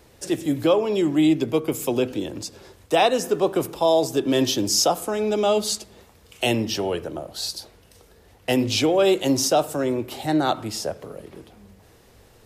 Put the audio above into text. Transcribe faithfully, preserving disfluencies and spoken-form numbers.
If you go and you read the book of Philippians, that is the book of Paul's that mentions suffering the most and joy the most. And joy and suffering cannot be separated.